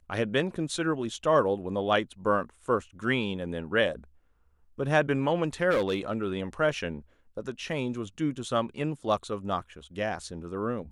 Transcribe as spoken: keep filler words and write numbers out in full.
I had been considerably startled when the lights burnt first green and then red, but had been momentarily under the impression that the change was due to some influx of noxious gas into the room.